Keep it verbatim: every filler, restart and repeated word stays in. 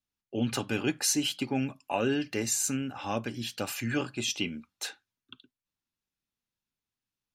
Unter Berücksichtigung all dessen habe ich dafür gestimmt.